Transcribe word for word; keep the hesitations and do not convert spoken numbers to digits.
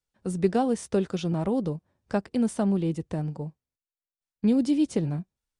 Сбегалось столько же народу, как и на саму леди Тенгу. Неудивительно,